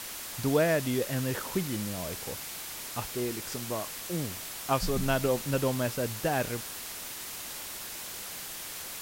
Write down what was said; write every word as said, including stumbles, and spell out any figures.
då är det ju energin i A I K. Att det är liksom bara, oh. Alltså när de, när de är så här där